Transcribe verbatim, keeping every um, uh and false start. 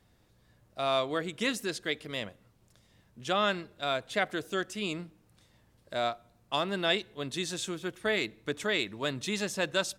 uh, where he gives this great commandment. John uh, chapter thirteen, uh, on the night when Jesus was betrayed, betrayed, when Jesus had thus